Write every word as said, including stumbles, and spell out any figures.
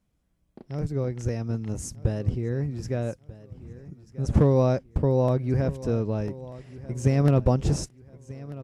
I have to go examine this bed here. You just got this prologue. Prologue. You have to like examine a bunch of.